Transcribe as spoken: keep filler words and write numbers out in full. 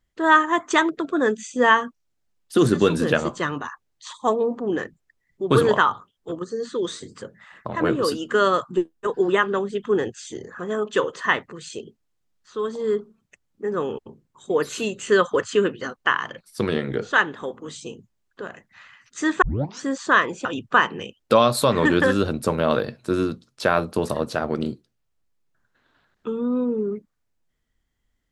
对啊，它姜都不能吃啊，素食不能吃姜哦？是素不能吃姜吧？葱不能，我为什么？不知道，我不是素食者。哦，他们有我也不是。一个有有五样东西不能吃，好像韭菜不行，说是那种火气吃的火气会比较大的，这么严格。蒜头不行。对，吃饭吃蒜小一半呢。都要算了，我觉得这是很重要的耶，这是加多少都加不腻。嗯，